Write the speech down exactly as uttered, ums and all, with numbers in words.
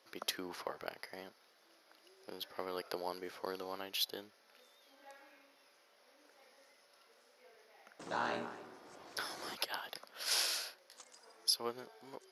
Be too far back, right? It was probably like the one before the one I just did. Nine. Oh my god. So what?